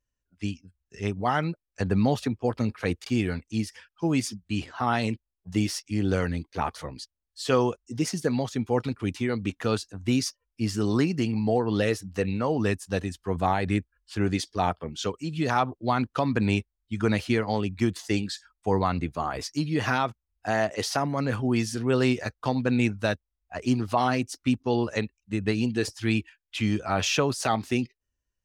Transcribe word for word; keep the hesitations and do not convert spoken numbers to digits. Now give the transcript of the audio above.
the, the one and the most important criterion is who is behind these e-learning platforms. So this is the most important criterion because this is leading more or less the knowledge that is provided through this platform. So if you have one company, you're going to hear only good things for one device. If you have uh, someone who is really a company that uh, invites people and the, the industry to uh, show something,